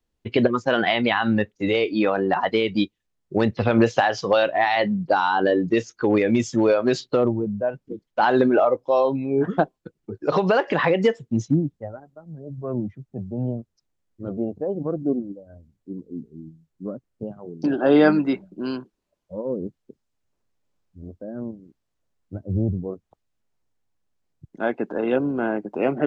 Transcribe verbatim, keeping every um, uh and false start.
كده مثلا ايام يا عم ابتدائي ولا اعدادي، وانت فاهم لسه عيل صغير قاعد على الديسك، ويا ميس ويا مستر والدرس وتتعلم الارقام و... خد بالك الحاجات دي ما تتنسيش يعني، الواحد مهما يكبر ويشوف في الدنيا ما بينساش برضو ال... ال... ال... ال... الوقت بتاعه الايام والايام دي. امم اه يعني فاهم. لا غير برضه. آه كانت ايام كانت ايام